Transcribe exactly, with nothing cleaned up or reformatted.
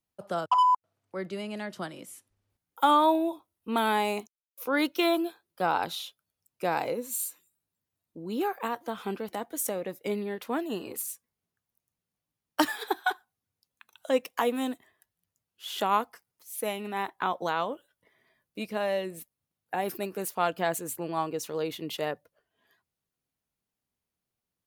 what the f- we're doing in our twenties. Oh my freaking gosh, guys. We are at the hundredth episode of In Your twenties. Like, I'm in shock saying that out loud because I think this podcast is the longest relationship